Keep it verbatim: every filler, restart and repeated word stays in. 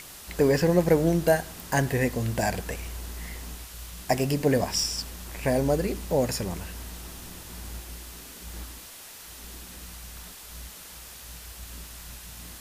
te voy a hacer una pregunta antes de contarte. ¿A qué equipo le vas? ¿Real Madrid o Barcelona?